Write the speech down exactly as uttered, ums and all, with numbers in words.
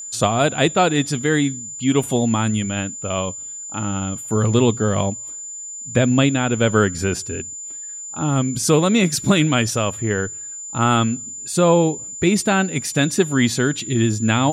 saw it. I thought it's a very beautiful monument, though, uh, for a little girl that might not have ever existed. Um, so let me explain myself here. Um, so based on extensive research, it is now